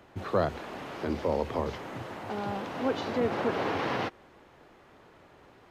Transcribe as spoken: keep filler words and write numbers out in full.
Crack and fall apart. Uh, what should I do? Put...